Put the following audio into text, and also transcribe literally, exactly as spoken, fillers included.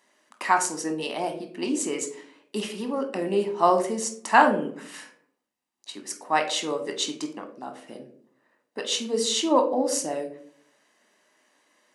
Castles in the air he pleases, if he will only hold his tongue. She was quite sure that she did not love him, but she was sure also